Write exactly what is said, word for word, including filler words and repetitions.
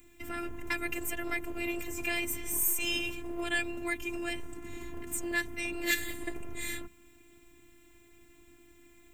If I would ever consider microblading, because you guys see what I'm working with, it's nothing.